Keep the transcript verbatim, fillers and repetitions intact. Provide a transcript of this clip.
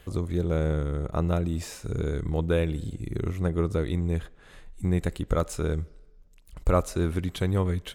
Bardzo wiele analiz, modeli, różnego rodzaju innych, innej takiej pracy, pracy wyliczeniowej,